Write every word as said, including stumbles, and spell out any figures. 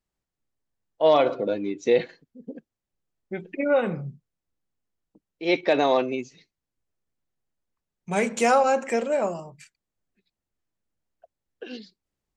और थोड़ा नीचे। Fifty one. एक कदम और नीचे। भाई क्या बात कर रहे हो आप?